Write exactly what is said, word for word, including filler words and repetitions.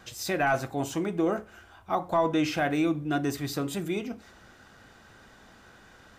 Serasa Consumidor, ao qual deixarei na descrição desse vídeo.